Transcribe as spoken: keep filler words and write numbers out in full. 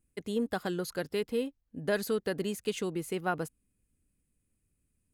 یتیم تخلص کرتے تھے درس و تدریس کے شعبے سے وابستہ